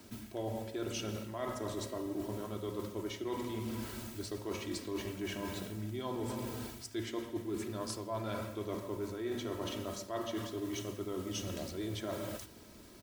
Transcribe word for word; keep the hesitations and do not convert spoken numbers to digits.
Po pierwszego marca zostały uruchomione dodatkowe środki w wysokości sto osiemdziesiąt milionów. Z tych środków były finansowane dodatkowe zajęcia właśnie na wsparcie psychologiczno-pedagogiczne, na zajęcia